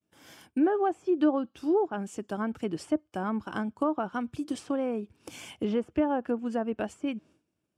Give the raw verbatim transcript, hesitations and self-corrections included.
Me voici de retour en cette rentrée de septembre, encore remplie de soleil. J'espère que vous avez passé